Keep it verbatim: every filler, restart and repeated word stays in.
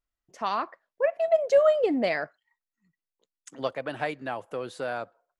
talk. What have you been doing in there? Look, I've been hiding out. Those uh,